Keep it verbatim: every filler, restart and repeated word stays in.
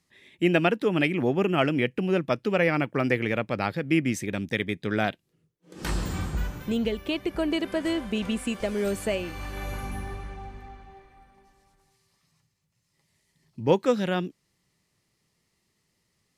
இந்த மருத்துவமனையில் ஒவ்வொரு நாளும் எட்டு முதல் பத்து வரையான குழந்தைகள் இறப்பதாக பிபிசியிடம் தெரிவித்துள்ளார். நீங்கள் கேட்டுக்கொண்டிருப்பது பிபிசி தமிழோசை. போகோ ஹராம்